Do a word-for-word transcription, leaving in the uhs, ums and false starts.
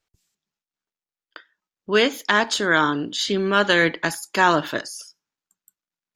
With Acheron she mothered Ascalaphus.